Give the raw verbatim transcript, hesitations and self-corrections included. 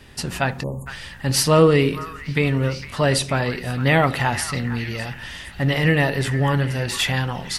It's effective, and slowly being replaced by uh, narrowcasting media, and the internet is one of those channels.